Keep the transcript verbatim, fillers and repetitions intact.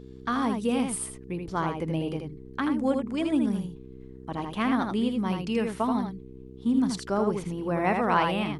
"Ah, yes," replied the maiden, "I would willingly, but I cannot leave my dear fawn. He must go with me wherever I am,